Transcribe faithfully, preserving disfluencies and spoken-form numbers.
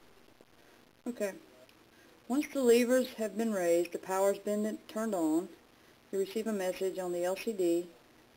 Okay. Once the levers have been raised, the power's been turned on, you receive a message on the L C D